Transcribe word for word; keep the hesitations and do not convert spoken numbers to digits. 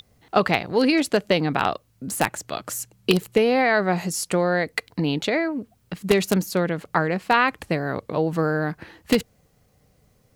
Okay, well, here's the thing about sex books. If they're of a historic nature, if there's some sort of artifact, they're over fifty